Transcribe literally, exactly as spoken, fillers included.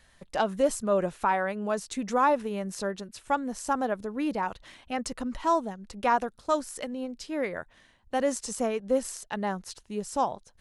of this mode of firing was to drive the insurgents from the summit of the redoubt and to compel them to gather close in the interior. That is to say, this announced the assault.